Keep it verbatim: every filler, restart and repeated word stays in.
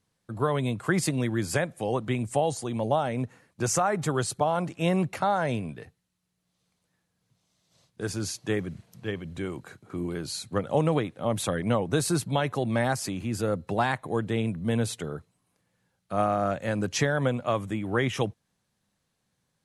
growing increasingly resentful at being falsely maligned, decide to respond in kind. This is David David Duke, who is running. Oh, no, wait. Oh, I'm sorry. No, this is Michael Massey. He's a black ordained minister uh, and the chairman of the Racial